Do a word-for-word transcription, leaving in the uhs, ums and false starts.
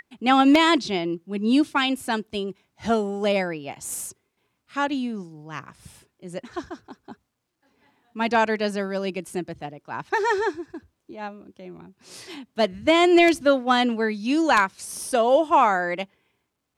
Now imagine when you find something hilarious. How do you laugh? Is it, my daughter does a really good sympathetic laugh. Yeah, okay, Mom. But then there's the one where you laugh so hard